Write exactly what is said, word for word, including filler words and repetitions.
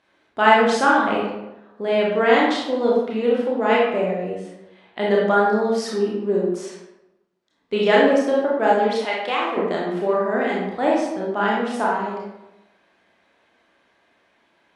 By her side lay a branch full of beautiful ripe berries and a bundle of sweet roots. The youngest of her brothers had gathered them for her and placed them by her side.